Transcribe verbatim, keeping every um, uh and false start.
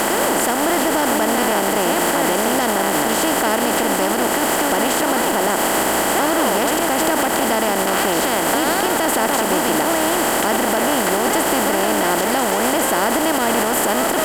ಸಮೃದ್ಧವಾಗಿ ಬಂದಿದೆ ಅಂದರೆ ಅದೆಲ್ಲ ನಮ್ಮ ಕೃಷಿ ಕಾರ್ಮಿಕರ ಬೆವರು ಪರಿಶ್ರಮದ ಫಲ. ಅವರು ಎಷ್ಟು ಕಷ್ಟಪಟ್ಟಿದ್ದಾರೆ ಅನ್ನೋಕ್ಕೆ ಇದಕ್ಕಿಂತ ಸಾಕ್ಷಿ ಬೇಕಿಲ್ಲ. ಅದ್ರ ಬಗ್ಗೆ ಯೋಚಿಸ್ತಿದ್ರೆ ನಾವೆಲ್ಲ ಒಳ್ಳೆ ಸಾಧನೆ ಮಾಡಿರೋ ಸಂತೃಪ್ತಿ